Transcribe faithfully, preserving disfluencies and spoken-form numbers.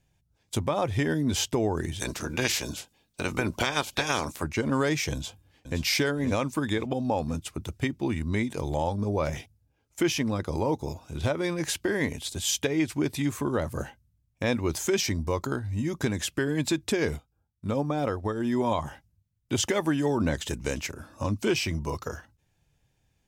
It's about hearing the stories and traditions that have been passed down for generations and sharing unforgettable moments with the people you meet along the way. Fishing like a local is having an experience that stays with you forever. And with Fishing Booker, you can experience it too, no matter where you are. Discover your next adventure on Fishing Booker.